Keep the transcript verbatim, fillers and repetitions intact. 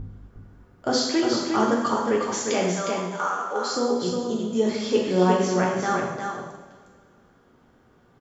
A string of other corporate scams are also in India headlines right now.